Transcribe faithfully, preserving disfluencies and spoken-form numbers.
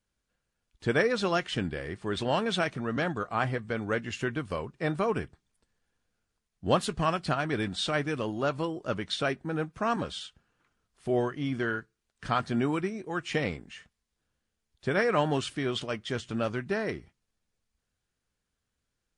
Today is Election Day. For as long as I can remember, I have been registered to vote and voted. Once upon a time, it incited a level of excitement and promise for either continuity or change. Today, it almost feels like just another day.